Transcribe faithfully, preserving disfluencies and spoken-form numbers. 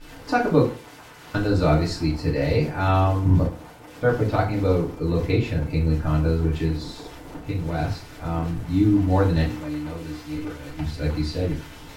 Talk about condos obviously today. Um, start by talking about the location of Kingly Condos, which is King West. Um, you more than anybody know this neighborhood. Like you said, you've